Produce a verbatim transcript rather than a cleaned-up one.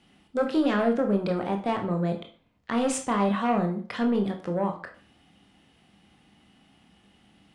Looking out of the window at that moment, I espied Holland coming up the walk.